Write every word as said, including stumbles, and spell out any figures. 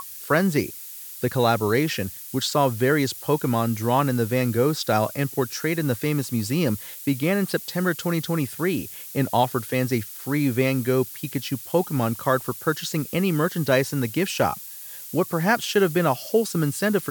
Frenzy, the collaboration, which saw various Pokémon drawn in the Van Gogh style and portrayed in the famous museum, began in September twenty twenty-three and offered fans a free Van Gogh Pikachu Pokémon card for purchasing any merchandise in the gift shop. What perhaps should have been a wholesome incentive for